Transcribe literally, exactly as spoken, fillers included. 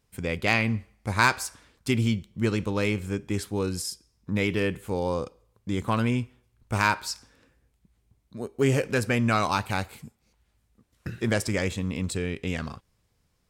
for their gain, perhaps. Did he really believe that this was needed for the economy? Perhaps. We, there's been no I C A C investigation into E M R.